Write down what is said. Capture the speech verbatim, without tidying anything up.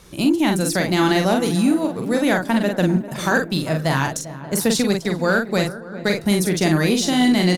in Kansas right now. And I love that you really are kind of at the heartbeat of that, especially with your work with Great Plains Regeneration. And